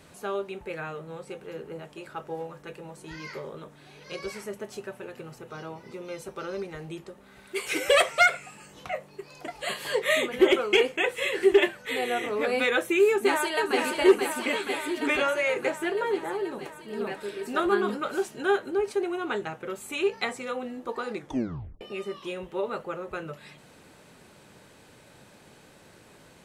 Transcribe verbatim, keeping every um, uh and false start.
estado bien pegados, ¿no? Siempre desde aquí Japón hasta que hemos ido y todo, ¿no? Entonces esta chica fue la que nos separó. Yo me separó de mi Nandito. Me lo robé. Me lo robé. Pero sí, o sea, yo soy la maldita de maldita. Pero de, de hacer maldad, no. No, no, no, no, no, no, no he hecho ninguna maldad, pero sí ha sido un poco de mi culo. En ese tiempo, me acuerdo cuando